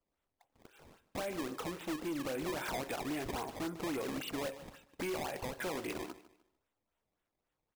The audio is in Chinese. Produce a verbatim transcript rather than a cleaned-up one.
歪轮坑附近的月海表面上分布有一些低矮的皱岭。